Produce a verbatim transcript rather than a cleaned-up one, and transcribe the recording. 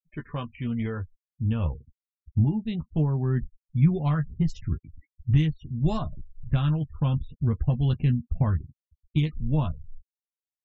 to Trump Junior, no. Moving forward, you are history. This was Donald Trump's Republican Party. It was